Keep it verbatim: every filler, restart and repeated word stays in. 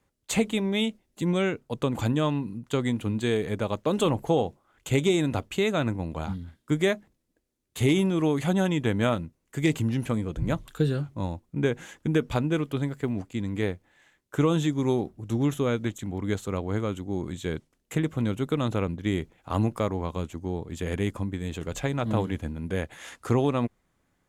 책임이 을 어떤 관념적인 존재에다가 던져놓고 개개인은 다 피해가는 건 거야. 음. 그게 개인으로 현현이 되면 그게 김준평이거든요. 그죠. 어 근데 근데 반대로 또 생각해보면 웃기는 게 그런 식으로 누굴 쏘아야 될지 모르겠어라고 해가지고 이제 캘리포니아 쫓겨난 사람들이 암흑가로 가가지고 이제 엘에이 컨비네이션과 차이나타운이 됐는데 그러고 나면